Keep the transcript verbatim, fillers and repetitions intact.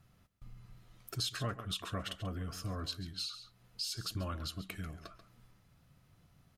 The strike was crushed by the authorities. Six miners were killed.